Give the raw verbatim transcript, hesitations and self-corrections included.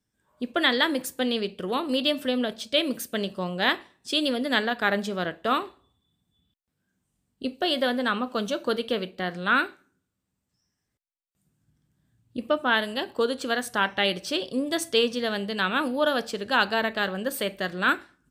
இப்போ நல்லா மிக்ஸ் பண்ணி விட்டுருவோம். மீடியம் ஃப்ளேமில் வச்சுட்டே மிக்ஸ் பண்ணிக்கோங்க. சீனி வந்து நல்லா கரைஞ்சி வரட்டும். இப்போ இதை வந்து நம்ம கொஞ்சம் கொதிக்க விட்டுடலாம். இப்போ பாருங்கள் கொதிச்சு வர ஸ்டார்ட் ஆகிடுச்சு. இந்த ஸ்டேஜில் வந்து நாம் ஊற வச்சுருக்க அகார் அகார் வந்து சேர்த்துடலாம்.